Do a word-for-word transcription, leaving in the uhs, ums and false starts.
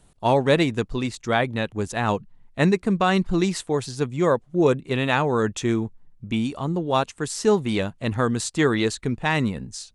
Already the police dragnet was out, and the combined police forces of Europe would, in an hour or two, be on the watch for Sylvia and her mysterious companions.